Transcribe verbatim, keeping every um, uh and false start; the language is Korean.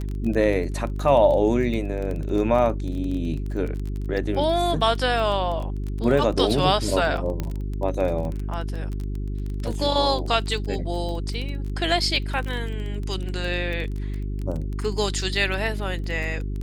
근데 자카와 어울리는 음악이 그 레드 오, 림프스 맞아요. 노래가 음악도 너무 좋았어요. 좋더라고요. 맞아요. 맞아요. 그거 그래가지고 가지고 네, 뭐지? 클래식 하는 분들 네, 그거 주제로 해서 이제